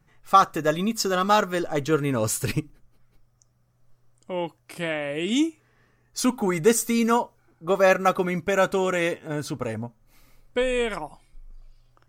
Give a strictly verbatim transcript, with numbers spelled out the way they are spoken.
fatte dall'inizio della Marvel ai giorni nostri. Ok. Su cui Destino governa come imperatore eh, supremo. Però